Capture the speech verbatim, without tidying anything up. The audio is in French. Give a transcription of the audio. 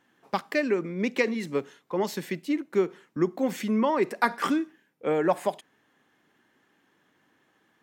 Par quel mécanisme, comment se fait-il que le confinement ait accru euh, leur fortune ?